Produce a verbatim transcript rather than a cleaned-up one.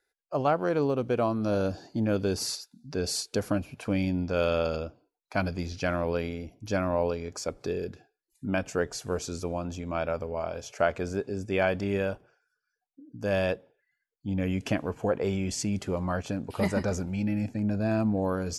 Elaborate a little bit on the, you know, this this difference between the kind of these generally generally accepted metrics versus the ones you might otherwise track. Is it is the idea that, you know, you can't report A U C to a merchant because that doesn't mean anything to them, or is